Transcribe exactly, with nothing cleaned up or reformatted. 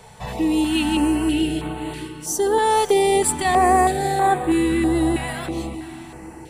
Puis ce destin pur